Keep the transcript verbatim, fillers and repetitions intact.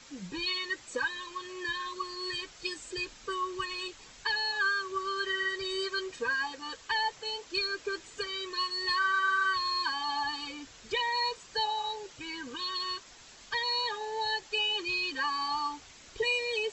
Been a time when I will let you slip away. I wouldn't even try, but I think you could save my life. Just don't give up, I'm working it out. Please